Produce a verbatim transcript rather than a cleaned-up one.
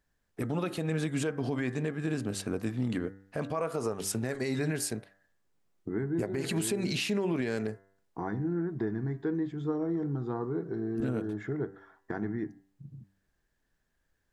E bunu da kendimize güzel bir hobi edinebiliriz mesela dediğin gibi. Hem para kazanırsın hem eğlenirsin. Ve bir de Ya belki bu senin işin olur yani. aynen öyle. Denemekten de hiçbir zarar gelmez abi. Ee, Evet. şöyle yani bir